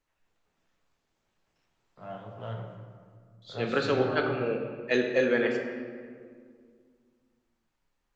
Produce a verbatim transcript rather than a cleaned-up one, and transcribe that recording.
Siempre se busca como el, el beneficio.